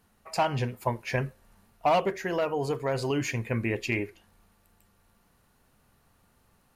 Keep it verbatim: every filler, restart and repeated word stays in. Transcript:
Tangent function, arbitrary levels of resolution can be achieved.